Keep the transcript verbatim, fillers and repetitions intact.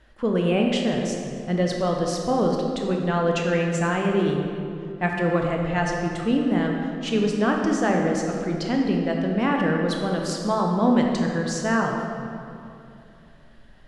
fully anxious, and as well disposed to acknowledge her anxiety. After what had passed between them, she was not desirous of pretending that the matter was one of small moment to herself.